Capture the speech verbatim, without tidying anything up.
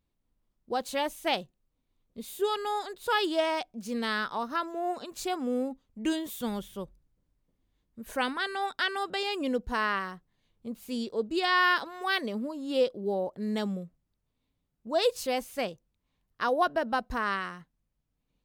Wɔkyerɛ sɛ, nsuo no ntɔyɛ gyina ɔha mu nkyɛmu dunson so. Mframa no ano bɛyɛ nwunu pa ara, enti obiara mmoa ne ho yie wɔ nna mu. Yei kyerɛ sɛ, awɔ bɛba pa ara.